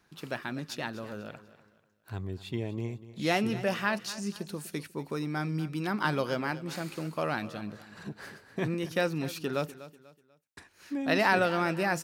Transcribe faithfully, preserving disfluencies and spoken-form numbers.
که به همه چی علاقه دارم. همه چی یعنی؟ یعنی به هر چیزی که تو فکر بکنی من میبینم علاقه‌مند میشم که اون کار رو انجام بدم. این یکی از مشکلات. ولی علاقه‌مندی اصلا